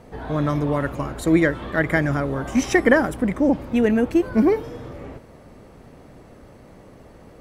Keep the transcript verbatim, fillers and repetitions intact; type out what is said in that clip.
one on the water clock. So we are, already kind of know how it works. You should check it out. It's pretty cool. You and Mookie? Mm-hmm.